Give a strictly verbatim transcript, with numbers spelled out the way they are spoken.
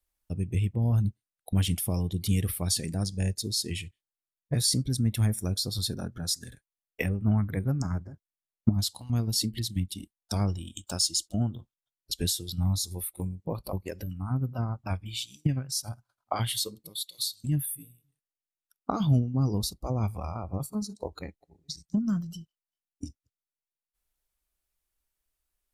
da Bebê Reborn, como a gente falou do dinheiro fácil aí das bets, ou seja, é simplesmente um reflexo da sociedade brasileira. Ela não agrega nada, mas como ela simplesmente tá ali e tá se expondo, as pessoas, nossa, vou ficar me importar o que a danada da, da Virgínia vai acha sobre tal situação. Minha filha, arruma uma louça pra lavar, vai fazer qualquer coisa, não tem nada de